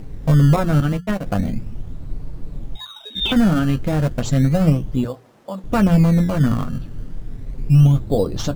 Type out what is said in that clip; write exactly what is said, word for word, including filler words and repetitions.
on banaanikärpänen. Banaanikärpäsen valtio on Panaman banaani. Makoisa